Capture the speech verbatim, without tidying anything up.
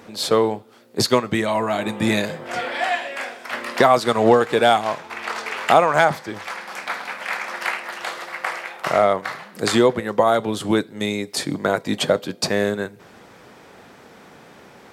And so it's going to be all right in the end. God's going to work it out. I don't have to. Um, as you open your Bibles with me to Matthew chapter ten, and